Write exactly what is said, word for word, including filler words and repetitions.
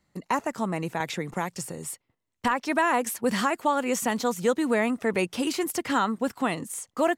and ethical manufacturing practices. Pack your bags with high-quality essentials you'll be wearing for vacations to come with Quince. Go to